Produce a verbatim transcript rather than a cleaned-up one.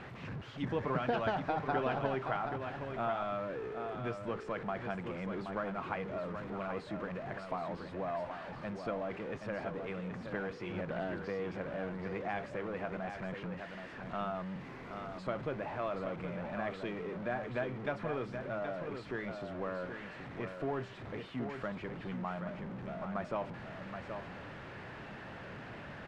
You flip it around, you're like, you flip it around, you're like, holy crap, you're like, holy crap. Uh, this looks like my kind of game. It was right in the height of when I was super into X-Files as well. And so, like, instead of having the Alien Conspiracy, you had the Daves, had the X, they really had a nice connection. Um, so I played the hell out of that game. And actually, that, that that's one of those uh, experiences where it forged a huge friendship between my, uh, myself, myself.